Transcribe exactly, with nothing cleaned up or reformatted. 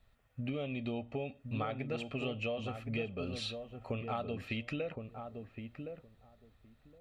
Due anni dopo, Magda sposò Joseph Goebbels con Adolf Hitler.